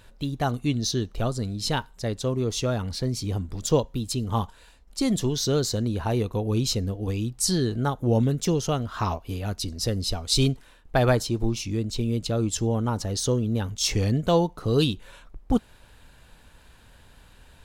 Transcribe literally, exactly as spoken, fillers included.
低档运势调整一下，在周六休养生息很不错。毕竟哈，建除十二神里还有个危险的为字，那我们就算好也要谨慎小心。拜拜祈福许愿签约交易出货纳财收银两全都可以。不